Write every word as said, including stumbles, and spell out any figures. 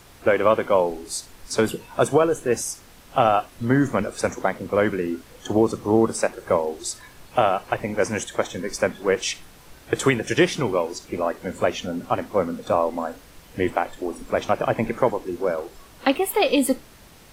a load of other goals. So as, as well as this uh, movement of central banking globally towards a broader set of goals, uh, I think there's an interesting question of the extent to which, between the traditional goals, if you like, of inflation and unemployment, the dial might move back towards inflation. I, th- I think it probably will. I guess there is a